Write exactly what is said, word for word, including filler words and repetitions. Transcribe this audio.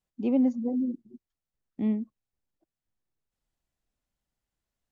دي بالنسبة لي. مم.